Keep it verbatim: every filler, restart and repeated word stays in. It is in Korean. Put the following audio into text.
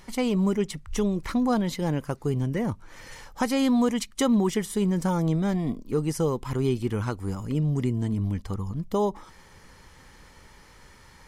화제의 인물을 집중 탐구하는 시간을 갖고 있는데요. 화제의 인물을 직접 모실 수 있는 상황이면 여기서 바로 얘기를 하고요. 인물 있는 인물 토론. 또